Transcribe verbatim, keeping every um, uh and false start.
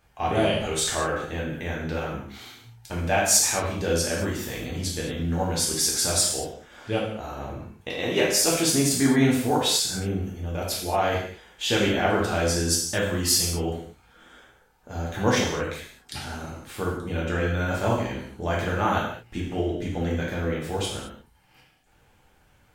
audio right. postcard, and and um, I mean that's how he does everything, and he's been enormously successful. Yep. Um, and yeah, stuff just needs to be reinforced. I mean, you know, that's why Chevy advertises every single uh, commercial break uh, for you know during an N F L game, like it or not. People people need that kind of reinforcement.